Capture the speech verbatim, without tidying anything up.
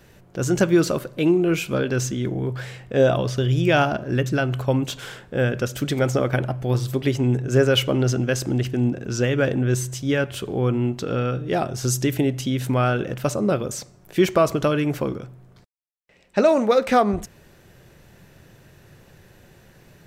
Das Interview ist auf Englisch, weil der C E O äh, aus Riga, Lettland kommt. Äh, das tut dem Ganzen aber keinen Abbruch. Es ist wirklich ein sehr, sehr spannendes Investment. Ich bin selber investiert und äh, ja, es ist definitiv mal etwas anderes. Viel Spaß mit der heutigen Folge. Hello and welcome.